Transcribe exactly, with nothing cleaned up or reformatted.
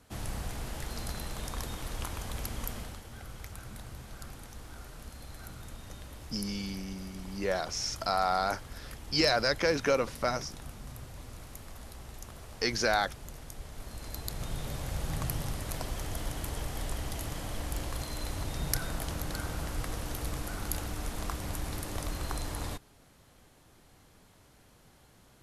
Yes. Uh, yeah, that guy's got a fast... Exact.